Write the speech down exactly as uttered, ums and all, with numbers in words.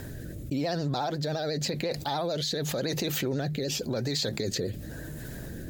Ian બાર જણાવે છે કે આ વર્ષે ફરીથી ફ્લૂના કેસ વધી શકે છે.